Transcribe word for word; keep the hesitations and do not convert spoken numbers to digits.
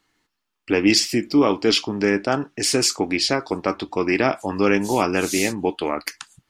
Plebiszitu hauteskundeetan ezezko gisa kontatuko dira ondorengo alderdien botoak.